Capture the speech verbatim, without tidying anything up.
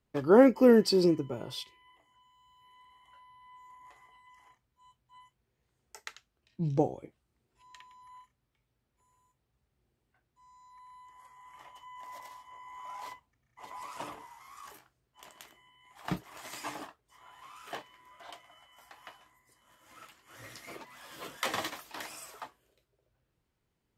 The ground clearance isn't the best. Boy.